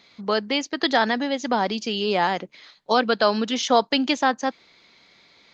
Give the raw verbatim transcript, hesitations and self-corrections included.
Birthday पे तो जाना भी वैसे बाहर ही चाहिए यार। और बताओ, मुझे शॉपिंग के साथ साथ